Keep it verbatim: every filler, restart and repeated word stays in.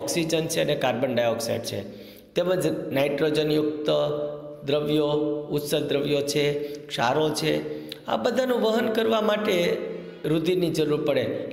Oxygen है और carbon dioxide है। तेमज नाइट्रोजनयुक्त द्रव्यो, उत्सर्ग द्रव्यो है, क्षारो है, आ बधानुं वहन करवा माटे रुधिरनी जरूर पड़े।